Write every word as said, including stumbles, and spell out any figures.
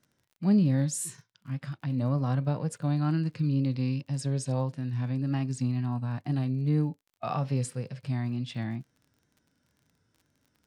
One years. I, ca- I know a lot about what's going on in the community as a result and having the magazine and all that. And I knew, obviously, of caring and sharing.